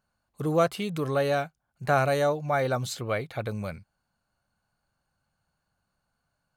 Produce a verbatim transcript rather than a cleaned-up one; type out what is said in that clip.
रुवाथि दुरलायआ दाहृायाव माइ लामस्त्रोबाय थादोंमोन।